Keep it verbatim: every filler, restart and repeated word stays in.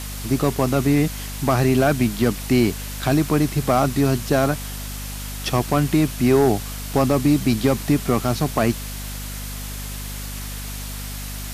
ଅଧିକ ପଦବୀ ବାହାରିଲା ବିଜ୍ଞପ୍ତି ଖାଲି ପଡ଼ିଥିବା ଦୁଇ ହଜାର ଛପନଟି ପିଓ ପଦବୀ ବିଜ୍ଞପ୍ତି ପ୍ରକାଶ ପାଇ